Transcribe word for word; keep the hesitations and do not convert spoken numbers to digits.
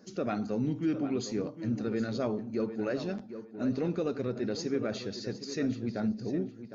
Just abans del nucli de població, entre Benasau i Alcoleja, entronca la carretera C B set-cents vuitanta-u